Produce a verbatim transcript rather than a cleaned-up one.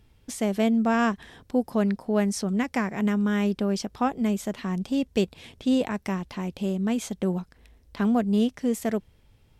เซเว่นว่าผู้คนควรสวมหน้ากากอนามัยโดยเฉพาะในสถานที่ปิดที่อากาศถ่ายเทไม่สะดวกทั้งหมดนี้คือสรุป